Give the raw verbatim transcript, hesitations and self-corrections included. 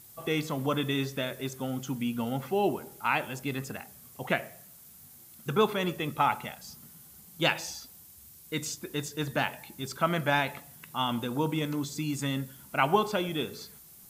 updates on what it is that is going to be going forward. All right, let's get into that. Okay, the Built for Anything podcast. Yes, it's it's it's back. It's coming back. Um, there will be a new season, but I will tell you this: